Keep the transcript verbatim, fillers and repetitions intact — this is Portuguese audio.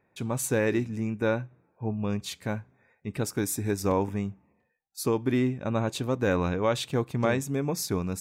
de uma série linda, romântica, em que as coisas se resolvem, sobre a narrativa dela. Eu acho que é o que mais me emociona.